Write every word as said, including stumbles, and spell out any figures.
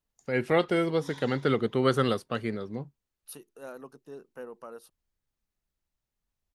El frontend es básicamente lo que tú ves en las páginas, ¿no? Sí, eh, lo que te- pero para eso